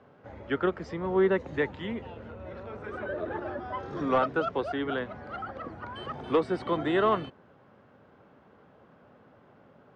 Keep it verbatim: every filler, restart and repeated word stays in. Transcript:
Yo creo que sí me voy a ir de aquí lo antes posible. Los escondieron.